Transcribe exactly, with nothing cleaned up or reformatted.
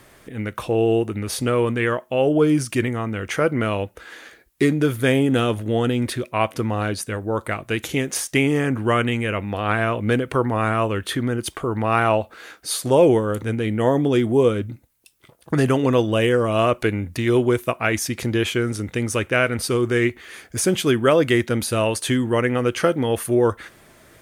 in the cold and the snow, and they are always getting on their treadmill in the vein of wanting to optimize their workout. They can't stand running at a mile, a minute per mile, or two minutes per mile slower than they normally would. And they don't want to layer up and deal with the icy conditions and things like that. And so they essentially relegate themselves to running on the treadmill for